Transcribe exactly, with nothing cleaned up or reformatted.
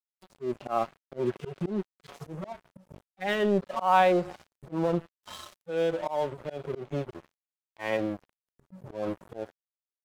with uh, education, and I one third of the people and one fourth